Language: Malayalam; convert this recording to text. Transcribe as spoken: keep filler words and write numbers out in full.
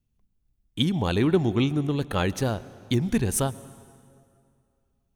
ഈ മലയുടെ മുകളിൽ നിന്നുള്ള കാഴ്ച എന്ത് രസാ!